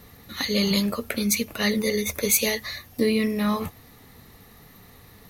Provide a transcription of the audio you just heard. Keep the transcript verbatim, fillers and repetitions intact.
Al elenco principal del especial "Do You Know?